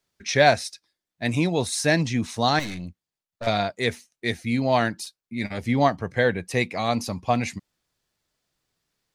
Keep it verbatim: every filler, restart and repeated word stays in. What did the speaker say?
chest, and he will send you flying uh, if if you aren't you know if you aren't prepared to take on some punishment.